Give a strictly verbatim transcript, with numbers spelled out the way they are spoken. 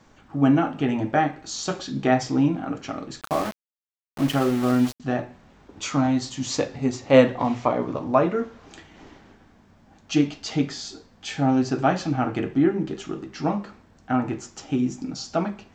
when not getting it back, sucks gasoline out of Charlie's car. When Charlie learns that, tries to set his head on fire with a lighter. Jake takes Charlie's advice on how to get a beer and gets really drunk. Alan gets tased in the stomach.